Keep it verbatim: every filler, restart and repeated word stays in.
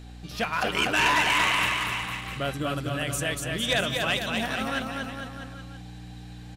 Charlie Murder! About to go on to the next section. You got a Viking hat on?